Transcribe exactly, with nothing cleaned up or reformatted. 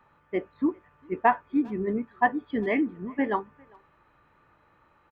Cette soupe fait partie du menu traditionnel du Nouvel An.